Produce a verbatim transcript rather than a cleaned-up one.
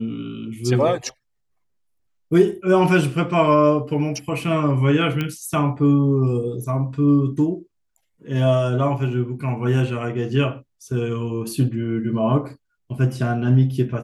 Euh, je C'est veux vrai, tu- Oui, euh, en fait, je prépare euh, pour mon prochain voyage, même si c'est un peu, euh, c'est un peu tôt. Et euh, là, en fait, je book un voyage à Agadir, c'est au sud du, du Maroc. En fait, il y a un ami qui est parti